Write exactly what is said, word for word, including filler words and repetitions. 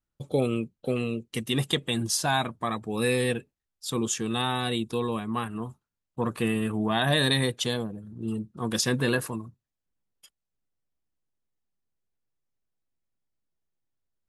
con, con que tienes que pensar para poder solucionar y todo lo demás, ¿no? Porque jugar ajedrez es chévere, y aunque sea en teléfono.